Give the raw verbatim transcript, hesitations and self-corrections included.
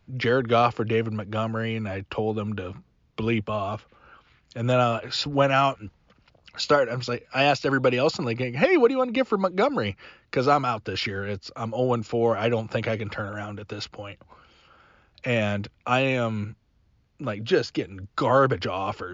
Jared Goff or David Montgomery, and I told them to bleep off. And then I went out and started. I was like, I asked everybody else in the game, hey, what do you want to give for Montgomery? Because I'm out this year. It's I'm oh and four. I don't think I can turn around at this point. And I am like just getting garbage offers.